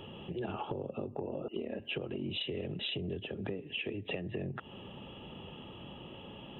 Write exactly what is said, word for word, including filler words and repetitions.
然后俄国也做了一些新的准备，所以战争